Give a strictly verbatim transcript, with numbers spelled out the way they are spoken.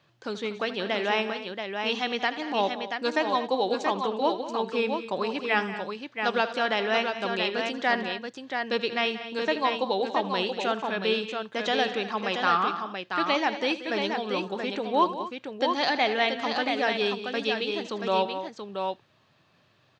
Thường xuyên quấy nhiễu Đài Loan. Ngày hai mươi tám tháng một, người phát ngôn của Bộ Quốc phòng Trung Quốc Ngô Kim còn uy hiếp rằng độc lập cho Đài Loan đồng nghĩa với chiến tranh. Về việc này, người phát ngôn của Bộ Quốc phòng Mỹ John Kirby đã trả lời truyền thông bày tỏ rất lấy làm tiếc về những ngôn luận của phía Trung Quốc. Tình thế ở Đài Loan không có lý do gì phải diễn biến thành xung đột.